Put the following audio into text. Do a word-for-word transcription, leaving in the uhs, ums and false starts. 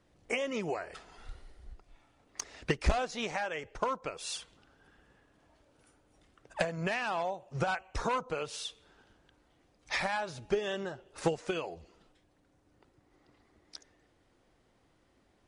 Anyway, because he had a purpose, and now that purpose has been fulfilled.